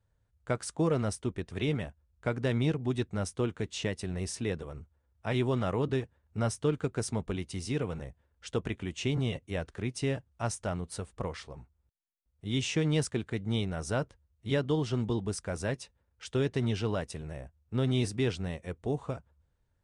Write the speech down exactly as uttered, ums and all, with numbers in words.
Как скоро наступит время, когда мир будет настолько тщательно исследован, а его народы настолько космополитизированы, что приключения и открытия останутся в прошлом. Еще несколько дней назад я должен был бы сказать, что это нежелательная, но неизбежная эпоха,